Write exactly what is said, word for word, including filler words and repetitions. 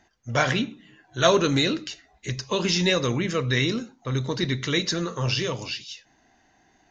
Barry Loudermilk est originaire de Riverdale, dans le comté de Clayton en Géorgie.